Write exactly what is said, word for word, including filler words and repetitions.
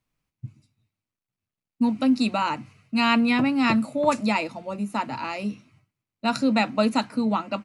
งบตั้งกี่บาท งานเนี้ยแม่งงานโคตรใหญ่ของบริษัทอะไอซ์ แล้วคือแบบบริษัทคือหวังกับ